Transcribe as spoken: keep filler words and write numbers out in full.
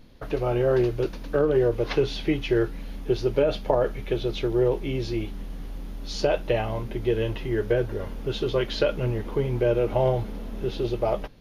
talked about area but earlier, but this feature is the best part because it's a real easy set down to get into your bedroom. This is like sitting on your queen bed at home. This is about